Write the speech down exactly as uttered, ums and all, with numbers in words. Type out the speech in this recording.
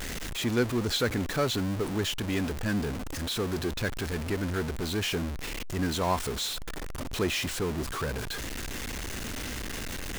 She lived with a second cousin but wished to be independent, and so the detective had given her the position in his office, a place she filled with credit.